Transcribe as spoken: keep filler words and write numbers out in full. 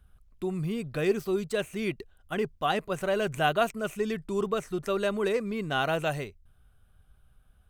तुम्ही गैरसोयीच्या सीट आणि पाय पसरायला जागाच नसलेली टूर बस सुचवल्यामुळे मी नाराज आहे.